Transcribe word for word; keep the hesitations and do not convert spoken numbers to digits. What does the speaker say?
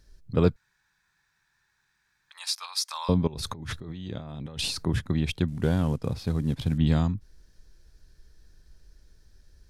byly z toho stalo, bylo zkouškový a další zkouškový ještě bude, ale to asi hodně předbíhám.